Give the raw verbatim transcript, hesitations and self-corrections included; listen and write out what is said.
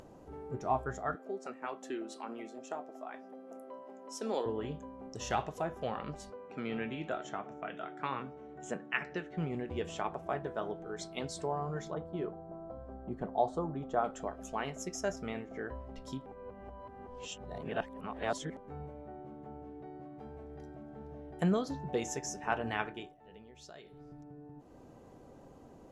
which offers articles and how-tos on using Shopify. Similarly, the Shopify forums, community dot shopify dot com, is an active community of Shopify developers and store owners like you. You can also reach out to our Client Success Manager to keep And those are the basics of how to navigate editing your site.